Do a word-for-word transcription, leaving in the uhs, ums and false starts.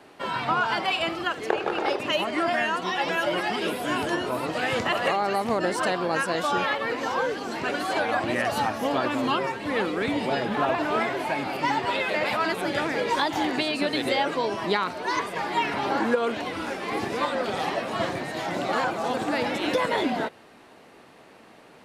Oh, and they ended up taking the table around, around with the scissors. Oh, I love all this stabilisation. Yes, it must be a reason. I honestly don't. That should be a good example. Yeah. Lol. Damn it!